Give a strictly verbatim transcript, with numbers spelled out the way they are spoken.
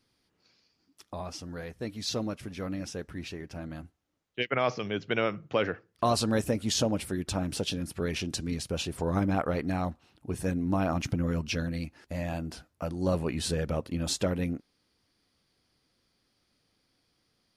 Awesome, Ray. Thank you so much for joining us. I appreciate your time, man. It's been awesome. It's been a pleasure. Awesome, Ray. Thank you so much for your time. Such an inspiration to me, especially for where I'm at right now within my entrepreneurial journey. And I love what you say about, you know, starting